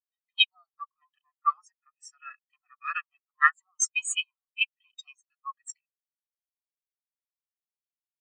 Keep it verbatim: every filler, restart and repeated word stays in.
Knjigu o dokumentarnoj prozi profesora Tibora Barake pod nazivom Spisi i priče iz Beogradske.